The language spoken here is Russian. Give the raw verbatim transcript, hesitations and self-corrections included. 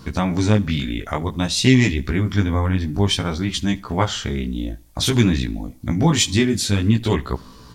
и там в изобилии. А вот на севере привыкли добавлять в борщ различные квашения, особенно зимой. Борщ делится не только